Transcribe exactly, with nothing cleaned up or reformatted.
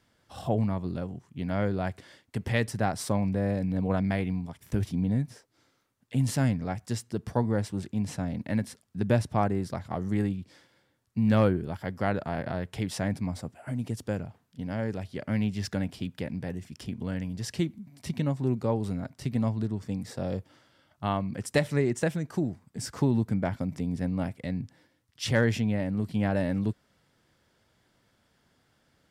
whole nother level, you know, like compared to that song there and then what I made in like thirty minutes. Insane. Like just the progress was insane. And it's the best part is like I really know, like I grad I, I keep saying to myself, it only gets better. You know, like you're only just gonna keep getting better if you keep learning and just keep ticking off little goals and that, ticking off little things. So um it's definitely it's definitely cool. It's cool looking back on things and like and cherishing it and looking at it and look